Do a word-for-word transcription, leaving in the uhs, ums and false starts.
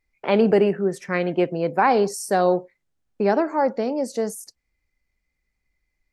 anybody who is trying to give me advice. So the other hard thing is just